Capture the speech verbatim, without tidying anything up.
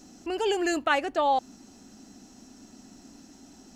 มึงก็ลืมลืมไปก็จบ